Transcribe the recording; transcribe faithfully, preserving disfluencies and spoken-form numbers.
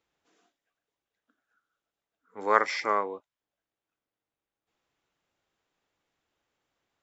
варшава